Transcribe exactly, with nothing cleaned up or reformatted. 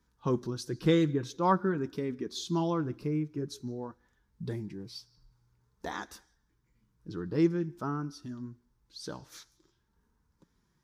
hopeless. The cave gets darker, the cave gets smaller, the cave gets more dangerous. That is where David finds himself.